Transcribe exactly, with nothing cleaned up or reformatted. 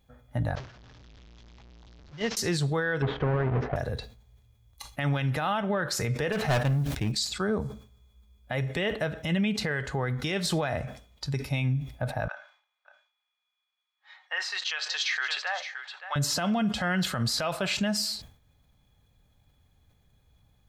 and out. This is where the story is headed. And when God works, a bit of heaven peeks through. A bit of enemy territory gives way to the King of heaven. This is just as true today. When someone turns from selfishness